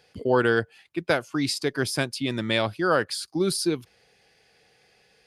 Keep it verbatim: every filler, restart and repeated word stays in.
Porter. Get that free sticker sent to you in the mail. Here are exclusive